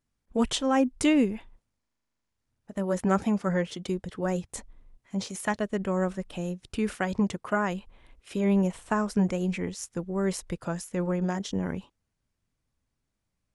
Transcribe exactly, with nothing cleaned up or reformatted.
What shall I do? But there was nothing for her to do but wait, and she sat at the door of the cave, too frightened to cry, fearing a thousand dangers, the worse because they were imaginary.